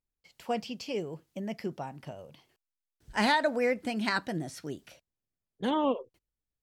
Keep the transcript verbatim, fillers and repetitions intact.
twenty-two in the coupon code. I had a weird thing happen this week. No.